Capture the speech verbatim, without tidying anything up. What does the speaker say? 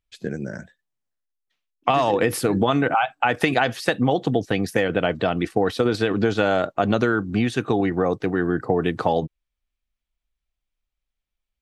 interested in that. Oh, it's a wonder. I, I think I've set multiple things there that I've done before. So there's a, there's a another musical we wrote that we recorded called